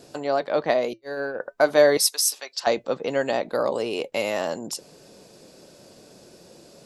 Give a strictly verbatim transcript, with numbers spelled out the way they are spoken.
and you're like, "Okay, you're a very specific type of internet girly," and